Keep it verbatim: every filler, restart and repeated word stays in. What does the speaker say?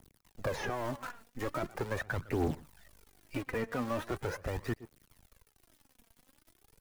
D'això jo capto més que tu, i crec que el nostre festeig